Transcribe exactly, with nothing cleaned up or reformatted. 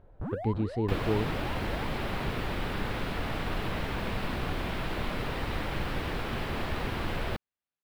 But did you see the queen?